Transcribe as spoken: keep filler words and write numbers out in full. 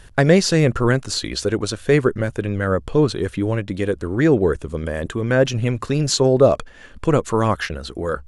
I may say in parentheses that it was a favorite method in Mariposa if you wanted to get at the real worth of a man, to imagine him clean sold up, put up for auction as it were.